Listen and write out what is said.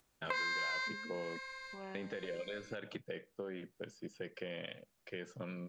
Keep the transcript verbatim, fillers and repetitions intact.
gráficos, wow. de interiores, arquitecto, y pues sí sé que, que son